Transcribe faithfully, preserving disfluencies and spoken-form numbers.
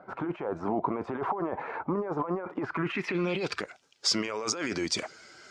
Включать звук на телефоне мне звонят исключительно редко. Смело завидуйте.